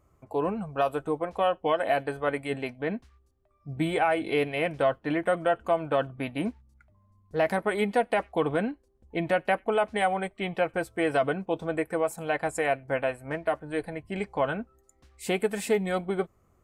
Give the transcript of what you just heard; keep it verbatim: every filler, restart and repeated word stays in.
করুন। ব্রাউজারটি ওপেন করার পর অ্যাড্রেস বারে গিয়ে লিখবেন বিআইএনএ dot Teletalk dot com dot BD. লেখার পর ইন্টার ট্যাপ করবেন। ইন্টার ট্যাপ করলে আপনি এমন একটি ইন্টারফেস পেয়ে যাবেন। প্রথমে দেখতে পাচ্ছেন লেখা আছে অ্যাডভার্টাইজমেন্ট। আপনি যদি এখানে ক্লিক করেন সেই ক্ষেত্রে সেই নিয়োগ বিজ্ঞপ্তি